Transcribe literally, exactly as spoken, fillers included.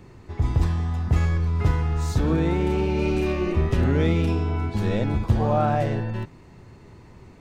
Sweet dreams and quiet